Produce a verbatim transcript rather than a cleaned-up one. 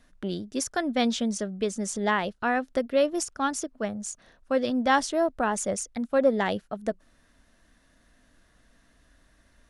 These conventions of business life are of the gravest consequence for the industrial process and for the life of the